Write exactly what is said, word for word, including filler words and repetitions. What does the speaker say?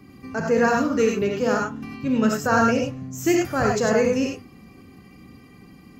ਅਤੇ ਰਾਹੁਲ ਦੇਵ ਨੇ ਕਿਹਾ ਕਿ ਮਸਤਾਂ ਨੇ ਸਿੱਖ ਭਾਈਚਾਰੇ ਦੀ